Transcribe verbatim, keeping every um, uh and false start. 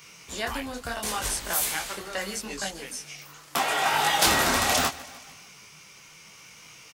Я думаю, Карл Маркс прав. Капитализму конец.